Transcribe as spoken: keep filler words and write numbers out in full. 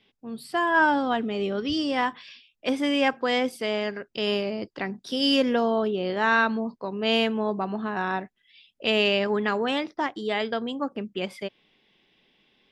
un sábado al mediodía. Ese día puede ser eh, tranquilo, llegamos, comemos, vamos a dar eh, una vuelta y ya el domingo que empiece